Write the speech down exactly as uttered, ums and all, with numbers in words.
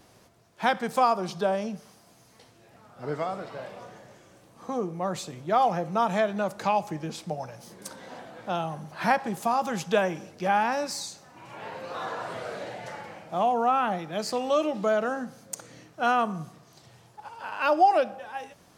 Happy Father's Day. Happy Father's Day. Whew, mercy. Y'all have not had enough coffee this morning. Um, happy Father's Day, guys. Happy Father's Day. All right, that's a little better. Um, I want to,